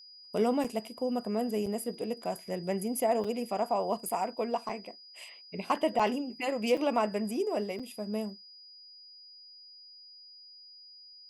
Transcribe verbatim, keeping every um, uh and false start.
ولا هم يتلككوا هم كمان زي الناس اللي بتقولك اصل البنزين سعره غلي فرفعوا اسعار كل حاجه؟ يعني حتى التعليم سعره بيغلى مع البنزين ولا ايه؟ مش فاهماهم.